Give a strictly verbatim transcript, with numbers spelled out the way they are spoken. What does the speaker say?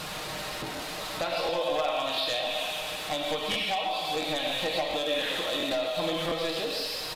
That's all what I want to share. And for details, we can catch up later in the coming processes.